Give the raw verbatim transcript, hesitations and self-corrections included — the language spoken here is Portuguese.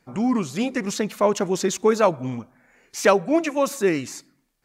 duros, íntegros, sem que falte a vocês coisa alguma. Se algum de vocês